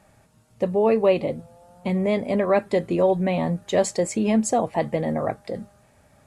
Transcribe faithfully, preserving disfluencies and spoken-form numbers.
The boy waited, and then interrupted the old man just as he himself had been interrupted.